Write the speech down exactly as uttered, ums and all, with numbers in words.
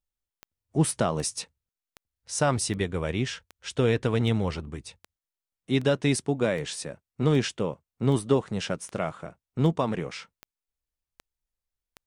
Усталость. Сам себе говоришь, что этого не может быть. И да, ты испугаешься. Ну и что? Ну сдохнешь от страха, ну помрешь.